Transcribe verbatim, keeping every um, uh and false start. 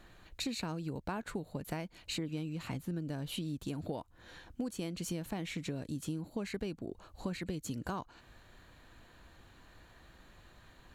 至少有八处火灾是源于孩子们的蓄意点火。目前这些犯事者已经或是被捕，或是被警告。